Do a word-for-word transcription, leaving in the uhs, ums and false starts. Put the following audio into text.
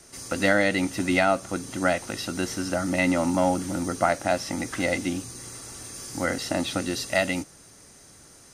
but they're adding to the output directly. So this is our manual mode when we're bypassing the P I D. We're essentially just adding